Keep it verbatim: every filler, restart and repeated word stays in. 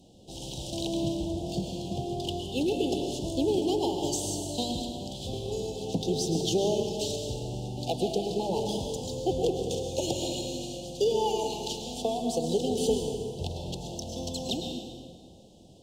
You really, you really love all this, huh? It gives me joy every day of my life. Yeah, farm's a living thing.